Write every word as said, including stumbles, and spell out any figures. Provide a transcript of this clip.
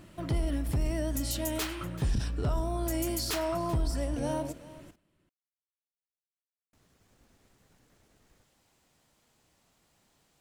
Didn't feel the shame. Lonely souls, they love.